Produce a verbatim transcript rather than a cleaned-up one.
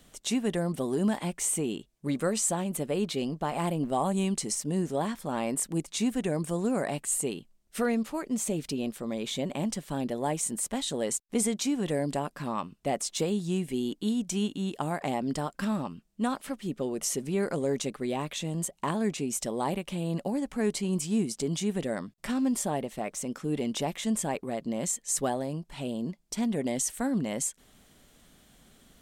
Juvederm Voluma X C. Reverse signs of aging by adding volume to smooth laugh lines with Juvederm Volure X C. For important safety information and to find a licensed specialist, visit Juvederm dot com. That's J U V E D E R M dot com. Not for people with severe allergic reactions, allergies to lidocaine, or the proteins used in Juvederm. Common side effects include injection site redness, swelling, pain, tenderness, firmness.